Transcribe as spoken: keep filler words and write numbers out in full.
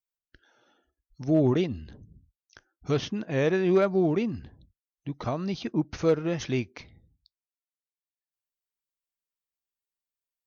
Volin. Høsten er det du er volin? Du kan ikke oppføre deg slik.